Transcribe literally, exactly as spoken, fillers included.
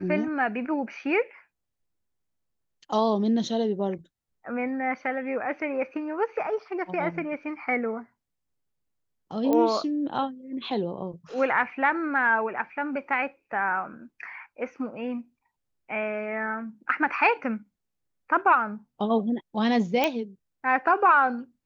مم. فيلم بيبي وبشير. اه، منة شلبي برضو. من شلبي وآسر ياسين. بصي اي حاجه فيها اه، آسر ياسين حلوه. اه، هي و... مش اه يعني حلوة، اه. والافلام والافلام بتاعت آم، اسمه ايه، آم، احمد حاتم طبعا. اه، وهنا وهنا الزاهد. آه طبعا.